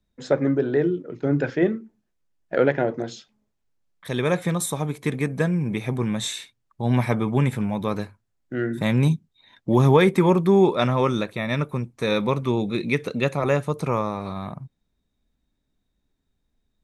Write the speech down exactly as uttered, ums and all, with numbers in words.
الساعه اتنين بالليل قلت له انت فين، هيقول لك انا بتمشى. خلي بالك في ناس صحابي كتير جدا بيحبوا المشي، وهم حببوني في الموضوع ده. امم. فاهمني؟ وهوايتي برضو انا هقول لك، يعني انا كنت برضو ج- جيت جت عليا فترة